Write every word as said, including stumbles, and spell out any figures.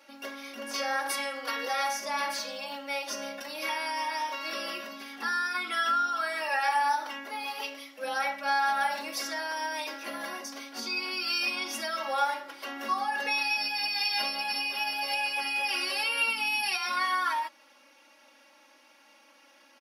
Talk to me last time, she makes me happy. I know where I'll be, right by your side, 'cause she's the one for me.